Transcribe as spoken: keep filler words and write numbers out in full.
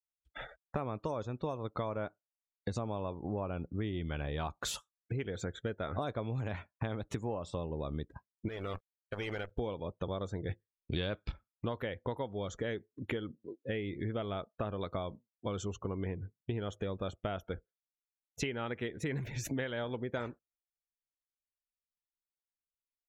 tämän toisen tuotantokauden ja samalla vuoden viimeinen jakso. Hiljaiseksi vetänyt. Aikamoinen hemmetti vuosi ollut vai mitä? Niin on. Ja viimeinen puoli vuotta varsinkin. Jep. No okei, okay, koko vuosi. Ei, kyllä ei hyvällä tahdollakaan olisi uskonut, mihin, mihin asti oltaisiin päästy. Siinä ainakin, siinä meillä ei ollut mitään